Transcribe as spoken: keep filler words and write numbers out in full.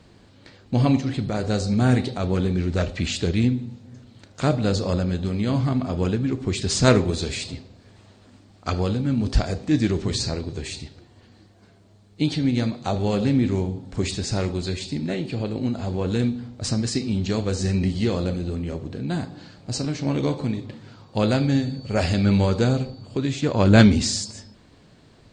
ما همونجور که بعد از مرگ عوالمی رو در پیش داریم، قبل از عالم دنیا هم عوالمی رو پشت سر گذاشتیم، عوالم متعددی رو پشت سر گذاشتیم. این که میگم عوالمی رو پشت سر گذاشتیم، نه اینکه حالا اون عوالم مثلا مثل اینجا و زندگی عالم دنیا بوده، نه. مثلا شما نگاه کنید، عالم رحم مادر خودش یه عالمی است.